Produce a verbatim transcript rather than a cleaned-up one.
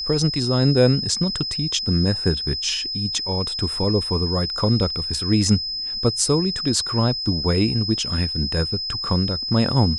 Present design, then, is not to teach the method which each ought to follow for the right conduct of his reason, but solely to describe the way in which I have endeavored to conduct my own.